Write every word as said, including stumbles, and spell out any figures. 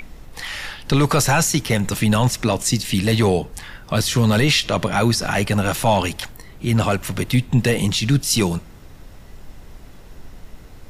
Der Lukas Hässig kennt den Finanzplatz seit vielen Jahren. Als Journalist, aber auch aus eigener Erfahrung. Innerhalb von bedeutenden Institutionen.